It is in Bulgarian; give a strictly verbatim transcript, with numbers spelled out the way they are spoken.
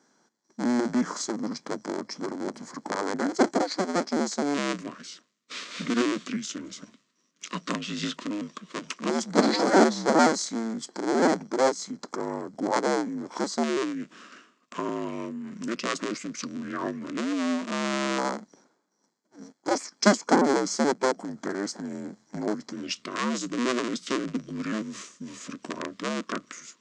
Не бих се връщал повече да работя в рекламна агенция, точно вече не съм на двайсет. Дори на трийсет не съм. А там се изисква какво? Да спориш на здраве си, според добре си, така глада и нахъсана и... Не че аз нещо им се голям, нали? Просто често казвам да са толкова интересни новите неща, за да ме наистина да горя в рекламата, както